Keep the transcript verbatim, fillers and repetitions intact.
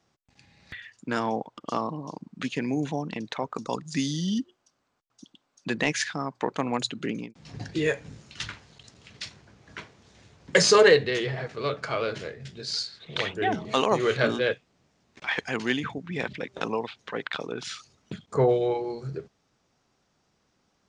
Now uh, we can move on and talk about the the next car Proton wants to bring in. Yeah. I saw that they have a lot of colors, right? Just wondering yeah, if a lot you of, would have uh, that. I, I really hope we have like a lot of bright colors. Gold,